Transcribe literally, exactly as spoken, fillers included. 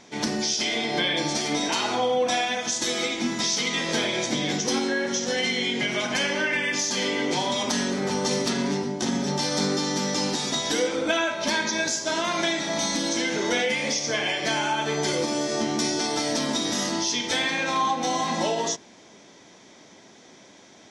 She defends me, I don't have to speak. She defends me, I drop her dream if I ever did see one. Good luck catches on me to the racetrack, I did go. She bet on one horse.